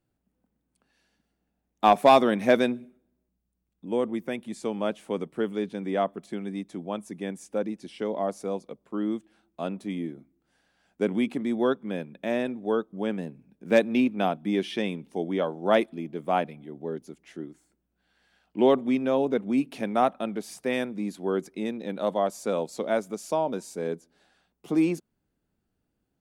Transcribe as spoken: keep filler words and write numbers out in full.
Our Father in heaven, Lord, we thank you so much for the privilege and the opportunity to once again study to show ourselves approved unto you, that we can be workmen and workwomen that need not be ashamed, for we are rightly dividing your words of truth. Lord, we know that we cannot understand these words in and of ourselves. So as the psalmist says, please